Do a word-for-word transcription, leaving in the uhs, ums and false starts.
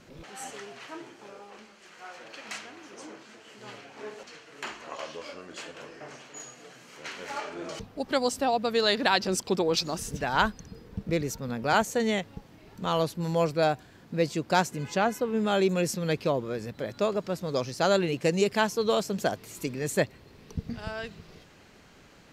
Upravo ste obavile građansku dužnost. Da, bili smo na glasanje, malo smo možda već u kasnim časovima, ali imali smo neke obaveze pre toga, pa smo došli sada, ali nikad nije kasno do osam sati, stigne se.